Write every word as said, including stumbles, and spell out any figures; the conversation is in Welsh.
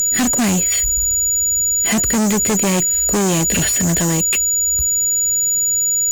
Ar gwaith, heb gymryd dyddiau gwyliau dros y Nadolig.